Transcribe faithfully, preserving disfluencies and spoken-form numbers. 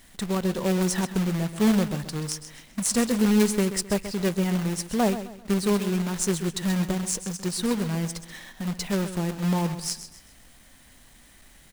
to what had always happened in their former battles. Instead of the news they expected of the enemy's flight, these orderly masses returned thence as disorganized and terrified mobs.